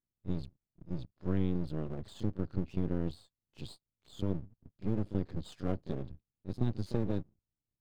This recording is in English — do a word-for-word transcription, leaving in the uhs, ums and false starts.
these these brains are like supercomputers, just so beautifully constructed. It's not to say that